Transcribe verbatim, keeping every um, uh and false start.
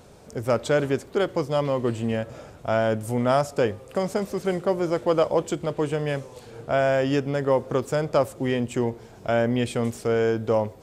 za czerwiec, które poznamy o godzinie dwunastej. Konsensus rynkowy zakłada odczyt na poziomie jednego procenta w ujęciu miesiąc do